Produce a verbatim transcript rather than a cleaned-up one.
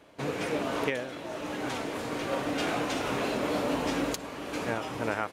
Yeah. Yeah, and a half.